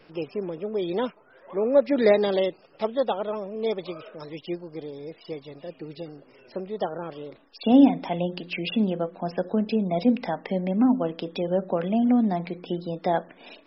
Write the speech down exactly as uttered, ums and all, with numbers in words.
대신 뭐 좀 이나 롱업 줄 내나래 탑저다랑 내버지 아주 지구그래 시전다 두진 섬주다랑래 셰야 탈랭기 주신이바 콘서콘티 나림타 페메마 월기 대외 콜랭로 나규 티긴다